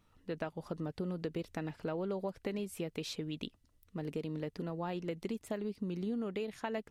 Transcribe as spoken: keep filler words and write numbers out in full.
د دغه خدماتونو د بیرته نښلولو غوښتنې زیاتې شوې دي. ملګری ملتونه وايي ل درې څلوېښت میلیونو ډیر خلک